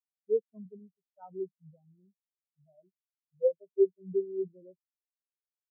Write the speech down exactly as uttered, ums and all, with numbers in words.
Both companies established branding while Waterford continued with its